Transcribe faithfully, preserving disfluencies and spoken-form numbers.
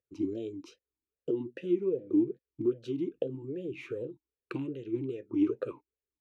nyingi. Omupiira ogu guri omu maisho kandi eriyo negwirukaho.